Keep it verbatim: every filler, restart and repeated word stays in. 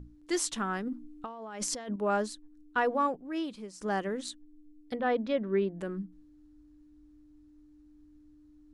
This time, all I said was, I won't read his letters, and I did read them.